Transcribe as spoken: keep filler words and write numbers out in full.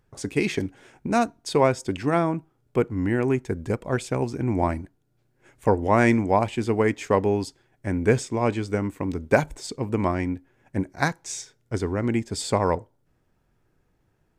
intoxication, not so as to drown, but merely to dip ourselves in wine. For wine washes away troubles and dislodges them from the depths of the mind and acts as a remedy to sorrow.